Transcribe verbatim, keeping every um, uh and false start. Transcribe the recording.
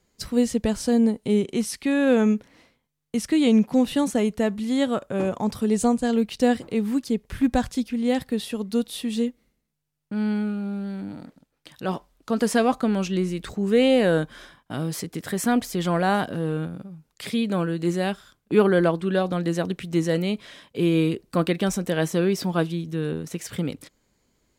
trouver ces personnes et est-ce que... Euh, Est-ce qu'il y a une confiance à établir euh, entre les interlocuteurs et vous qui est plus particulière que sur d'autres sujets ? Hum... Alors, quant à savoir comment je les ai trouvés, euh, euh, c'était très simple. Ces gens-là euh, crient dans le désert, hurlent leur douleur dans le désert depuis des années. Et quand quelqu'un s'intéresse à eux, ils sont ravis de s'exprimer.